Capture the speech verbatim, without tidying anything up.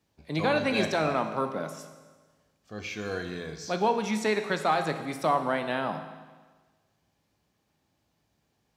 And you got to think he's done it on purpose. For sure he is. Like, what would you say to Chris Isaak if you saw him right now?